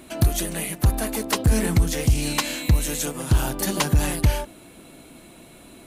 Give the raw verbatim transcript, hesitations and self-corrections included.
तुझे नहीं पता कि तू करे मुझे ही, मुझे जब हाथ लगाए